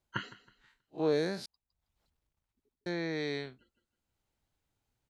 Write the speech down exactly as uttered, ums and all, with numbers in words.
Pues, eh,